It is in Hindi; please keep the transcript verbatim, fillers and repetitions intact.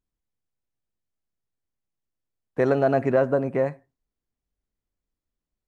तेलंगाना की राजधानी क्या है?